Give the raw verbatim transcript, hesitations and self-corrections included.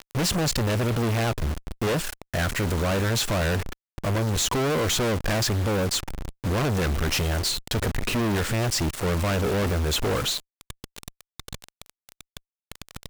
This must inevitably happen if, after the rider is fired, among the score or so of passing bullets, one of them, perchance, took a peculiar fancy for a vital organ of his horse.